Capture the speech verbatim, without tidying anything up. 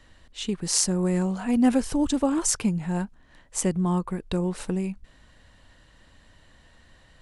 "She was so ill, I never thought of asking her," said Margaret dolefully.